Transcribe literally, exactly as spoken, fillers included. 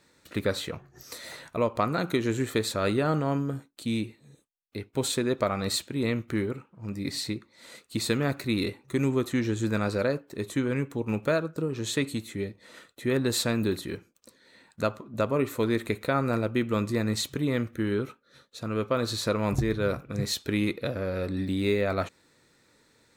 Explication. Alors, pendant que Jésus fait ça, il y a un homme qui est possédé par un esprit impur, on dit ici, qui se met à crier, « Que nous veux-tu, Jésus de Nazareth? Es-tu venu pour nous perdre? Je sais qui tu es. Tu es le Saint de Dieu. » D'abord, il faut dire que quand dans la Bible on dit un esprit impur, ça ne veut pas nécessairement dire un esprit euh, lié à la